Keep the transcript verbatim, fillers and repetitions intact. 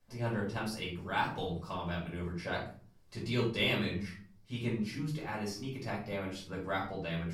D Hunter attempts a grapple combat maneuver check. To deal damage, he can choose to add his sneak attack damage to the grapple damage